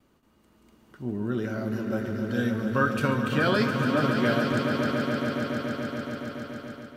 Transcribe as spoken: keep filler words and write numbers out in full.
Cool, we're really high on him back in the day with Bert Tone Kelly, another guy.